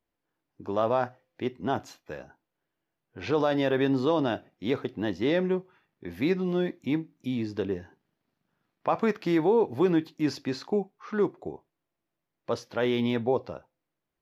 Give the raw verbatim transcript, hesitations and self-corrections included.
Глава пятнадцатая. Желание Робинзона ехать на землю, виданную им издали. Попытки его вынуть из песку шлюпку. Построение бота.